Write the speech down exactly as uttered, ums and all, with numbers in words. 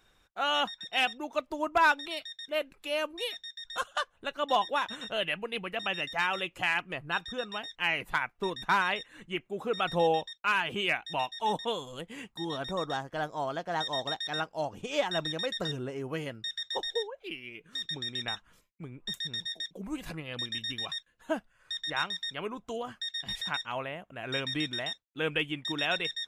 เออแอบดูการ์ตูนบ้างงี้เล่นเกมงี้แล้วก็บอกว่าเออเดี๋ยวพรุ่งนี้ผมจะไปแต่เช้าเลยครับเนี่ยนัดเพื่อนไว้ไอ้สัตว์สุดท้ายหยิบกูขึ้นมาโทรไอ้เฮียบอกโอ้โหกูขอโทษว่ะกำลังออกแล้วกำลังออกแล้วกำลังออกเฮียอะไรมึงยังไม่ตื่นเลยเอเวนโอ้โหมึงนี่นะมึงกูไม่รู้จะทำยังไงมึงจริงๆว่ะยังยังไม่รู้ตัวไอ้สัตว์เอาแล้วนะเริ่มดิ้นแล้วเริ่มได้ยินกูแล้วดิ